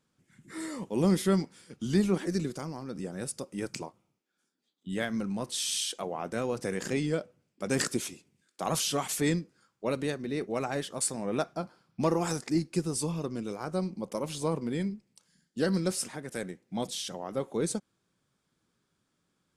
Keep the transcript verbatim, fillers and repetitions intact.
والله مش فاهم ليه الوحيد اللي بيتعامل معاملة دي، يعني يا اسطى يطلع يعمل ماتش او عداوة تاريخية بعدها يختفي، متعرفش راح فين ولا بيعمل ايه ولا عايش اصلا ولا لأ. مرة واحدة تلاقيه كده ظهر من العدم، ما تعرفش ظهر منين، يعمل نفس الحاجة تاني، ماتش او عداوة كويسة